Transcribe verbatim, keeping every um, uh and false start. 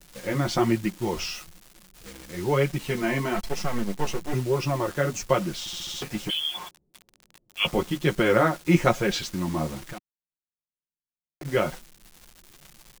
ένας αμυντικός. Εγώ έτυχε να είμαι αυτός ο αμυντικός ο οποίος μπορούσε να μαρκάρει τους πάντες. Έτυχε. Από εκεί και πέρα είχα θέση στην ομάδα. Γκάρ.